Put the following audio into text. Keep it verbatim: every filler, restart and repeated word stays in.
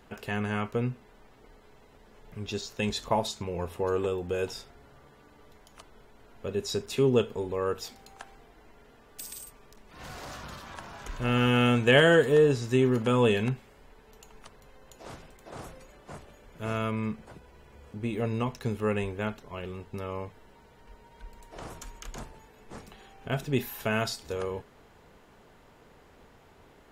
It can happen. Just things cost more for a little bit. But it's a tulip alert. And there is the rebellion. Um, we are not converting that island, no. I have to be fast though.